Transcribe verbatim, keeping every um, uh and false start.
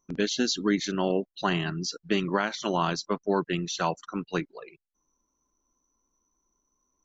ambitious regional plans being rationalized before being shelved completely.